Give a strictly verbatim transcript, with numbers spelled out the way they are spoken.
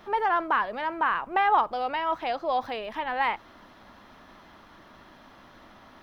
ไม่จะลำบากหรือไม่ลำบากแม่บอกเตยว่าแม่โอเคก็คือโอเคแค่นั้นแหละ